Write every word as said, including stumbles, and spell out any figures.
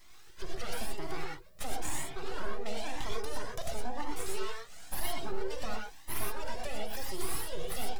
每个人都有不同的问题，所以我们那个所谓的对于自己世界